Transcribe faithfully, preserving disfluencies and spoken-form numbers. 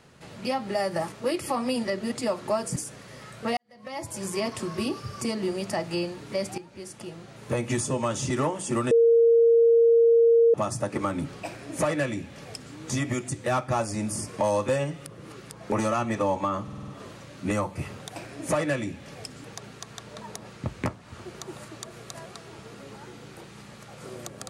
Dear brother, wait for me in the beauty of God's, where the best is yet to be, till we meet again. Rest in peace, Kim. Thank you so much, Shiro. Shiro Pastor Kimani. Finally, tribute our cousins or the Oriorami Doma Neoke. Finally,